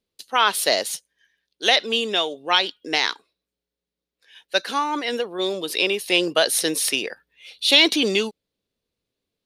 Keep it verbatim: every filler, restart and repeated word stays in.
process. Let me know right now. The calm in the room was anything but sincere. Shanti knew